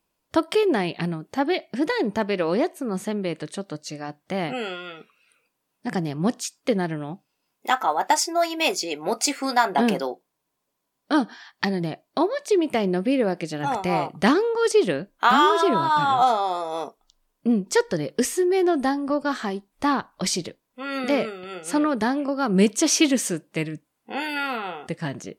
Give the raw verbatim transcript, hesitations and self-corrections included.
溶けない、あの、食べ、普段食べるおやつのせんべいとちょっと違って、うんうん、なんかね、もちってなるの？なんか私のイメージ、もち風なんだけど。うん。うん、あのね、お餅みたいに伸びるわけじゃなくて、うんうん、団子汁団子汁わかる？うん、ちょっとね、薄めの団子が入ったお汁。うんうんうんうん、で、その団子がめっちゃ汁吸ってるって感じ。